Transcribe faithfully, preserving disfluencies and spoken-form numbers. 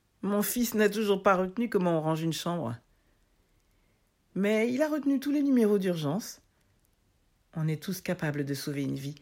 Mon fils n'a toujours pas retenu comment on range une chambre. Mais il a retenu tous les numéros d'urgence. On est tous capables de sauver une vie.